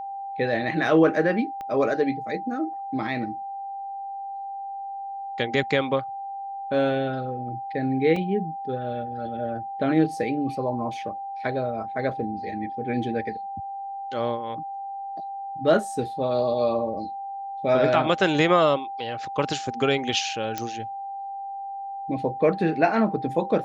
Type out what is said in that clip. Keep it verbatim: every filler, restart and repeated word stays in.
كده يعني احنا اول ادبي اول ادبي دفعتنا معانا. كان جايب كام بقى؟ آه كان جايب آه تمانية وتسعين وسبعة من عشرة، حاجة حاجة في ال- يعني في الرينج ده كده. اه اه. بس ف طب انت عامة فما ليه ما يعني فكرتش في تجارة انجليش آه، جورجيا؟ فكرتش، لا انا كنت مفكر